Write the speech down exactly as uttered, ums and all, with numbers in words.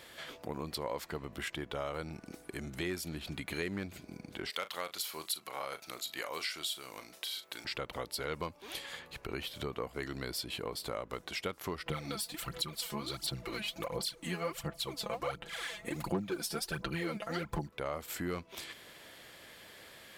Und unsere Aufgabe besteht darin, im Wesentlichen die Gremien des Stadtrates vorzubereiten, also die Ausschüsse und den Stadtrat selber. Ich berichte dort auch regelmäßig aus der Arbeit des Stadtvorstandes. Die Fraktionsvorsitzenden berichten aus ihrer Fraktionsarbeit. Im Grunde ist das der Dreh- und Angelpunkt dafür,